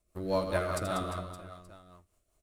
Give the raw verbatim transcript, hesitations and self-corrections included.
walk downtown.